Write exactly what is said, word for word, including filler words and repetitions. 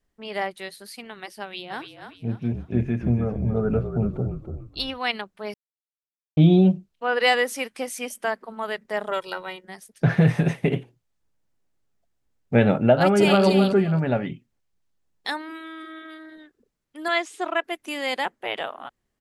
Mira, yo eso sí no me sabía. Entonces, ese es uno, uno de los puntos. Y bueno, pues Y podría decir que sí está como de terror la vaina esta. sí. Bueno, La Dama y el Oye, Vagabundo yo no me la vi. y mm, no es repetidera, pero